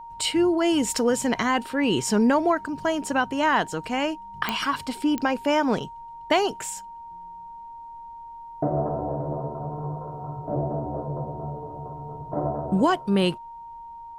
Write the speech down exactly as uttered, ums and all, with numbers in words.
two ways to listen ad-free, so no more complaints about the ads, okay? I have to feed my family. Thanks. What make